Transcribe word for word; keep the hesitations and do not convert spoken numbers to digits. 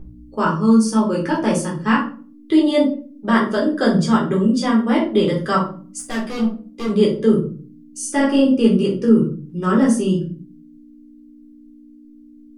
quả hơn so với các tài sản khác. Tuy nhiên, bạn vẫn cần chọn đúng trang web để đặt cọc. Staking tiền điện tử. Staking tiền điện tử, nó là gì?